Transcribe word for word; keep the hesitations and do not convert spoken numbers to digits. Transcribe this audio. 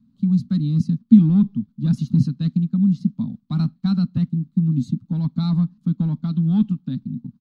que uma experiência piloto de assistência técnica municipal. Para cada técnico que o município colocava, foi colocado um outro técnico.